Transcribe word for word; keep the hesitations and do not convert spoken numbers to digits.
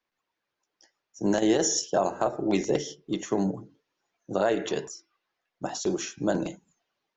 Tenna-as keṛheɣ widak yettcummun, dɣa yeǧǧa-tt. Meḥsub ccemma-nni.